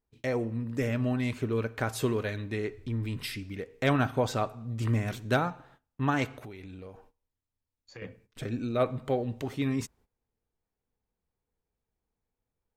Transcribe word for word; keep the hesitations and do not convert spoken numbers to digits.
è un demone che lo cazzo lo rende invincibile. È una cosa di merda, ma è quello. Sì. Cioè la, un po' un pochino di